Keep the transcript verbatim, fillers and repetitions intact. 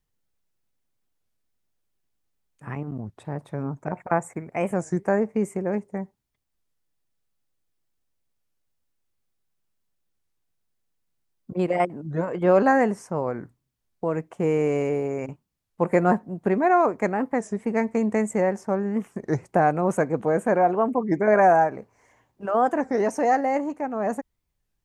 Ay, muchacho, no está fácil. Eso sí está difícil, ¿oíste? Mira, yo, yo la del sol, porque, porque no es, primero que no especifican qué intensidad del sol está, ¿no? O sea, que puede ser algo un poquito agradable. Lo otro es que yo soy alérgica, no voy a hacer.